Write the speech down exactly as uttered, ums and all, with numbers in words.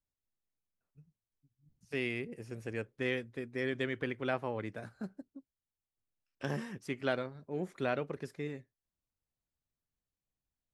Sí, es en serio, de, de, de, de mi película favorita. Sí, claro. Uf, claro, porque es que